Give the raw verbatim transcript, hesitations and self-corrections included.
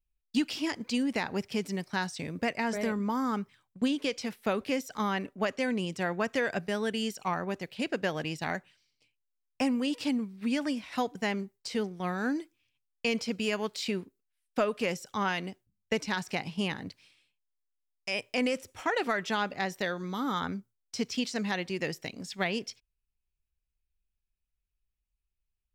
You can't do that with kids in a classroom. But as right. their mom, we get to focus on what their needs are, what their abilities are, what their capabilities are. And we can really help them to learn and to be able to focus on the task at hand. And it's part of our job as their mom to teach them how to do those things, right?